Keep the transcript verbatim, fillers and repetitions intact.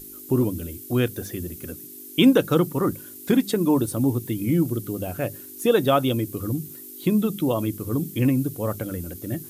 புருவங்களை உயர்த்த செய்திருக்கிறது. இந்த கருப்பொருள் திருச்செங்கோடு சமூகத்தை இழிவுபடுத்துவதாக சில ஜாதி அமைப்புகளும் இந்துத்துவ அமைப்புகளும் இணைந்து போராட்டங்களை நடத்தின.